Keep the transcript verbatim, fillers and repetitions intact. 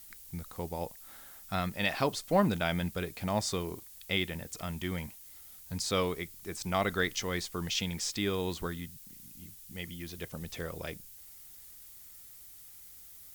the cobalt. Um, and it helps form the diamond, but it can also aid in its undoing. And so it, it's not a great choice for machining steels where you, you maybe use a different material like